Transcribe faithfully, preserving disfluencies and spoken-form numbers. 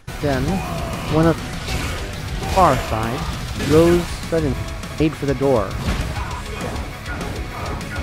Then, one of the far side rose suddenly, made for the door.